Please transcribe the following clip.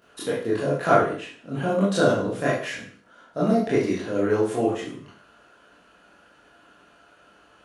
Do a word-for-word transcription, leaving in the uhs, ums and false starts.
respected her courage and her maternal affection, and they pitied her ill fortune.